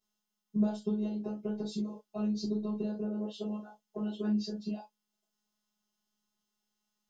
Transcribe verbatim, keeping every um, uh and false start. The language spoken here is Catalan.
Va estudiar interpretació a l'Institut del Teatre de Barcelona, on es va llicenciar.